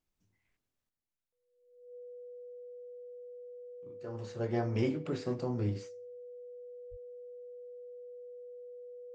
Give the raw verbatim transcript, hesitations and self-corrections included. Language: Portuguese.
Então você vai ganhar meio por cento ao mês.